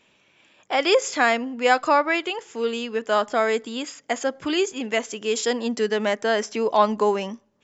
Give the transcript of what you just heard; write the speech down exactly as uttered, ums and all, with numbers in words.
at this time we are cooperating fully with the authorities as a police investigation into the matter is still ongoing